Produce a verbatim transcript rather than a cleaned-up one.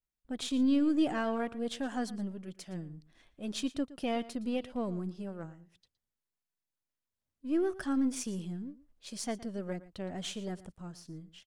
But she knew the hour at which her husband would return, and she took care to be at home when he arrived. "You will come and see him," she said to the rector as she left the parsonage.